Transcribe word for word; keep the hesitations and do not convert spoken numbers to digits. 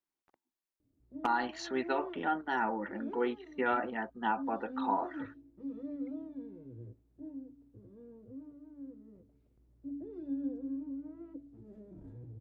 Mae swyddogion nawr yn gweithio i adnabod y corff.